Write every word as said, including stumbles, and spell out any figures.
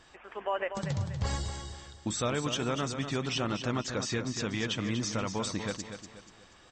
U Sarajevu će danas biti održana tematska sjednica Vijeća ministara Bosne i Hercegovine.